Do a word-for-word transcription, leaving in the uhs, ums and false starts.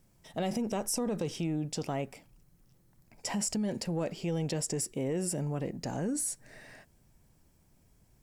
And I think that's sort of a huge, like, testament to what healing justice is and what it does.